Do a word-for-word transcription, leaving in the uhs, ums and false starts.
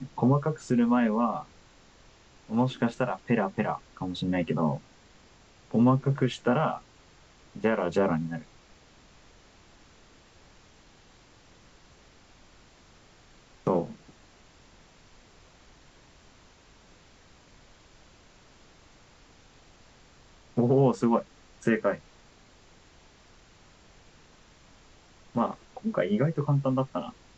細かくする前は、もしかしたらペラペラかもしれないけど、細かくしたら、ジャラジャラになる。そう。おお、すごい。正解。まあ、今回意外と簡単だったな。